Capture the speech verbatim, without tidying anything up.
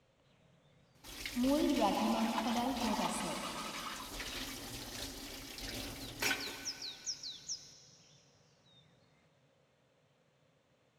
মূল দ্ৰাঘিমাংশডাল ক'ত আছে?